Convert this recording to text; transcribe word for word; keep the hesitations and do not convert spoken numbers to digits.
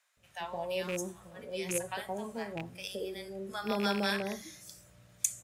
tahun yang luar biasa. Kalian tahu kan keinginan mama-mama